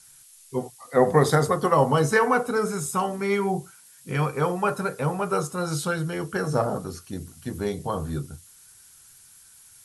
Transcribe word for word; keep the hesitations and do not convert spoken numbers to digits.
É o processo natural, mas é uma transição meio. É, é uma, tra- é uma das transições meio pesadas que, que vem com a vida.